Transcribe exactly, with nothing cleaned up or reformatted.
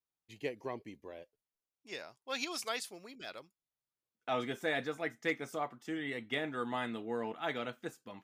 You get grumpy, Brett. Yeah. Well, he was nice when we met him. I was going to say, I'd just like to take this opportunity again to remind the world I got a fist bump